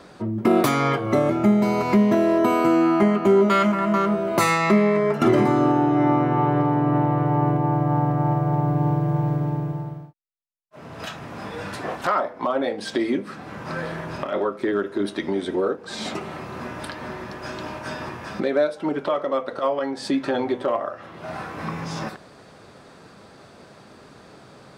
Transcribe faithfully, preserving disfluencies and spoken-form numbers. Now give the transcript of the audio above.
Hi, my name's Steve. I work here at Acoustic Music Works. They've asked me to talk about the Collings C ten guitar.